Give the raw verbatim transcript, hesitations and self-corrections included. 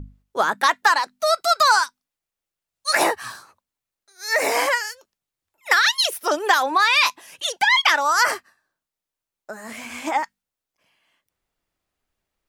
わかったらとっとと。何すんだお前、痛いだろ。